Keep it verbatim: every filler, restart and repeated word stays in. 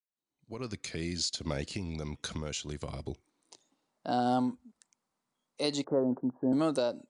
What are the keys to making them commercially viable? Um, educating consumer that